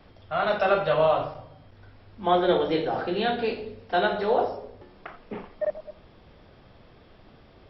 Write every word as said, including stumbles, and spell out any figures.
आना तलब जवाज माजरा वज़ीर दाखिलिया के तलब जवाज